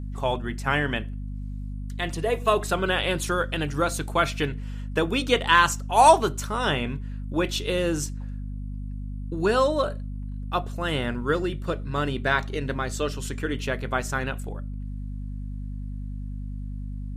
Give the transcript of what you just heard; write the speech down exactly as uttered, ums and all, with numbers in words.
called retirement. And today, folks, I'm going to answer and address a question that we get asked all the time, which is, will a plan really put money back into my Social Security check if I sign up for it?